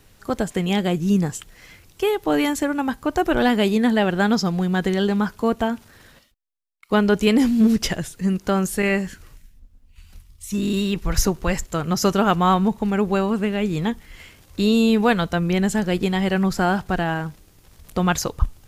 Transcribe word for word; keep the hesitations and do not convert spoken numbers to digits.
mascotas, tenía gallinas, que podían ser una mascota, pero las gallinas la verdad no son muy material de mascota cuando tienes muchas. Entonces, sí, por supuesto, nosotros amábamos comer huevos de gallina y bueno, también esas gallinas eran usadas para tomar sopa.